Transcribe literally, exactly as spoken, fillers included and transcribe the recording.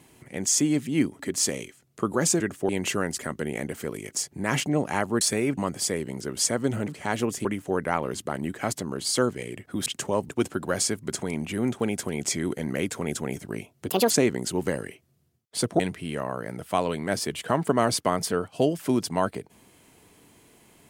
and see if you could save. Progressive for Insurance Company and Affiliates. National average saved month savings of seven hundred casualty forty-four dollars by new customers surveyed who twelve with Progressive between June twenty twenty-two and May twenty twenty-three. Potential savings will vary. Support N P R and the following message come from our sponsor, Whole Foods Market.